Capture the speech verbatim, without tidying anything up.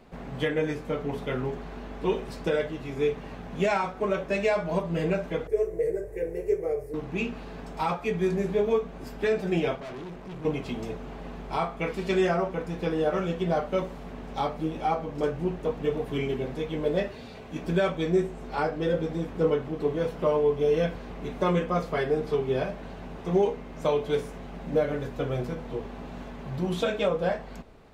Journalist का course कर लूं, तो इस तरह की चीजें, या आपको लगता है कि आप बहुत मेहनत करते हो और मेहनत करने के बावजूद भी आपके बिजनेस में वो स्ट्रेंथ नहीं आ पा रही होनी चाहिए। आप करते चले जा रहे हो करते चले जा रहे हो लेकिन आपका आप आप मजबूत अपने को फील नहीं करते कि मैंने इतना बिजनेस, आज मेरा बिजनेस इतना मजबूत हो गया, स्ट्रांग हो गया, या इतना मेरे पास फाइनेंस हो गया है, तो वो साउथ वेस्ट में अगर डिस्टर्बेंस है तो। दूसरा क्या होता है